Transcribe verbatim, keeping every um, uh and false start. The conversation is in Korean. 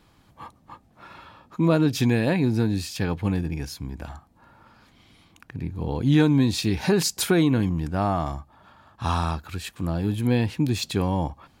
흑마늘 진액 윤선주 씨 제가 보내드리겠습니다. 그리고 이현민 씨 헬스 트레이너입니다. 아, 그러시구나. 요즘에 힘드시죠?